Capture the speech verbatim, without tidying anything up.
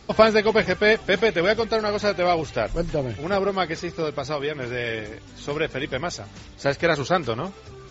Fans de Cope G P, Pepe, te voy a contar una cosa que te va a gustar. Cuéntame. Una broma que se hizo el pasado viernes de sobre Felipe Massa. Sabes que era su santo, ¿no?